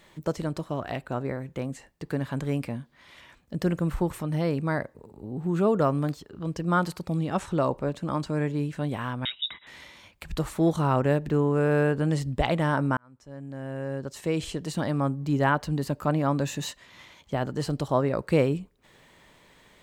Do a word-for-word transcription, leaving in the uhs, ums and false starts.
dat hij dan toch wel eigenlijk wel weer denkt te kunnen gaan drinken. En toen ik hem vroeg van, hé, hey, maar hoezo dan? Want, want de maand is tot nog niet afgelopen. Toen antwoordde hij van, ja, maar ik heb het toch volgehouden. Ik bedoel, uh, dan is het bijna een maand. En uh, dat feestje, het is nou eenmaal die datum, dus dan kan niet anders. Dus ja, dat is dan toch wel weer oké. Okay.